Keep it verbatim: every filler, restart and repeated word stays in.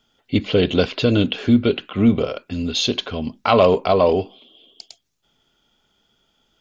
He played Lieutenant Hubert Gruber in the sitcom 'Allo 'Allo!